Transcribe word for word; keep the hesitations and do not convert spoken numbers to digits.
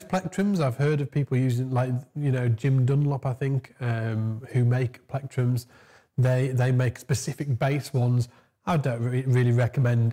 Plectrums, I've heard of people using, like, you know, Jim Dunlop, I think, um, who make plectrums. They they make specific bass ones. I don't re really recommend